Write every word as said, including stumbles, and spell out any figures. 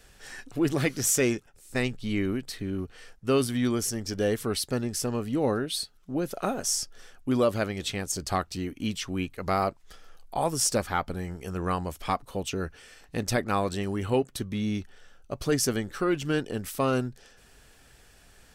We'd like to say thank you to those of you listening today for spending some of yours with us. We love having a chance to talk to you each week about all the stuff happening in the realm of pop culture and technology, and we hope to be a place of encouragement and fun.